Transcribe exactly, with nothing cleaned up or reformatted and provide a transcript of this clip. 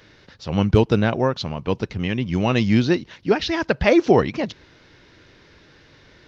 Someone built the network. Someone built the community. You want to use it. You actually have to pay for it. You can't